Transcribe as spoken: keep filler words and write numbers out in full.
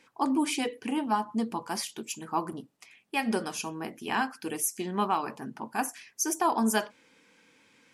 odbył się prywatny pokaz sztucznych ogni. Jak donoszą media, które sfilmowały ten pokaz, został on za